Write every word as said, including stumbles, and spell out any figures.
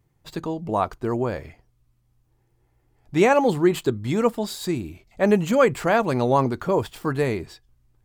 An obstacle blocked their way. The animals reached a beautiful sea and enjoyed traveling along the coast for days.